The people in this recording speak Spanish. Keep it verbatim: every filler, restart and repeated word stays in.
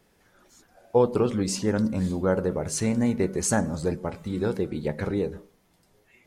Otros lo hicieron en lugar de Bárcena y de Tezanos del partido de Villacarriedo.